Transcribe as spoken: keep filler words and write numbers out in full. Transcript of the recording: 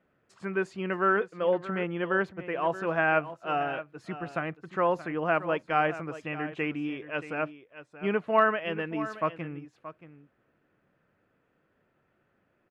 in this universe, in the Ultraman universe, but they also have uh, the Super Science Patrol, so you'll have like guys in the standard J D S F uniform, and then these fucking